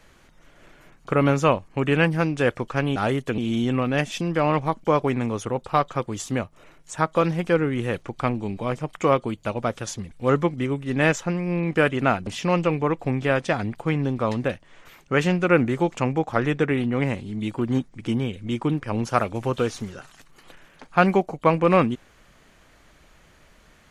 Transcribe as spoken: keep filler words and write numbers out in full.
그러면서 우리는 현재 북한이 나이 등 이 인원의 신병을 확보하고 있는 것으로 파악하고 있으며 사건 해결을 위해 북한군과 협조하고 있다고 밝혔습니다. 월북 미국인의 성별이나 신원 정보를 공개하지 않고 있는 가운데 외신들은 미국 정부 관리들을 인용해 이 미군이, 미군이 미군 병사라고 보도했습니다. 한국 국방부는